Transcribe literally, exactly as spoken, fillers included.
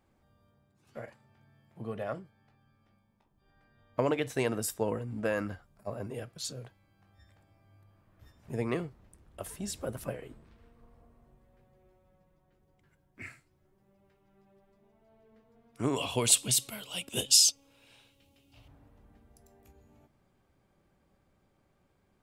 All right, we'll go down. I want to get to the end of this floor, and then I'll end the episode. Anything new? A feast by the fire. Ooh, a hoarse whisper like this.